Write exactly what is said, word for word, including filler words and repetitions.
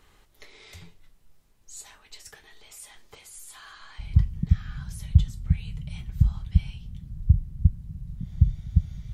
So we're just going to listen this side now, so just breathe in for me.